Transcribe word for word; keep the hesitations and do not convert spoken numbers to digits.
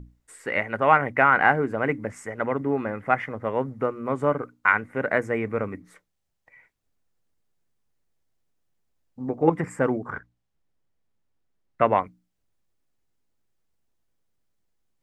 بس احنا طبعا هنتكلم عن اهلي وزمالك، بس احنا برضو ما ينفعش نتغاضى النظر عن فرقه زي بيراميدز بقوه الصاروخ. طبعا.